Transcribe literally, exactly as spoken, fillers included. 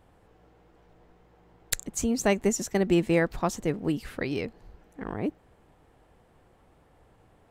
It seems like this is going to be a very positive week for you. All right.